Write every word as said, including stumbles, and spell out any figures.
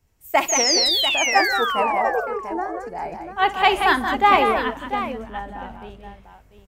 Second, second. First of all, what are we going to learn today? Okay, Sam, today we're actually going to learn about vegan.